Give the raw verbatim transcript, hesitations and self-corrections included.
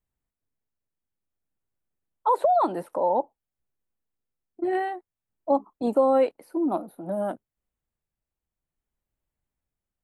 あ、そうなんですか？ね。あ、意外。そうなんですね。